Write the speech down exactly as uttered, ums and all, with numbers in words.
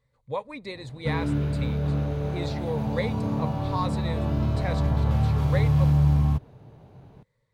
What we did is we asked the teams, is your rate of positive test results, your rate of